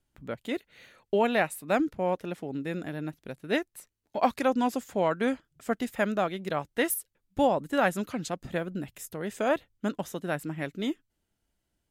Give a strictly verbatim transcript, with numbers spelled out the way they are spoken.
på bøker, og lese dem på telefonen din eller nettbrettet ditt. Og akkurat nå så får du førtifem dager gratis, både til deg som kanskje har prøvd Nextory før, men også til deg som er helt ny.